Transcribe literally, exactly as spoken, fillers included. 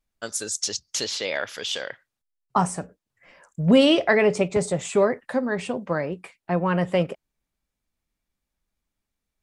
answers to, to share for sure. Awesome. We are going to take just a short commercial break. I want to thank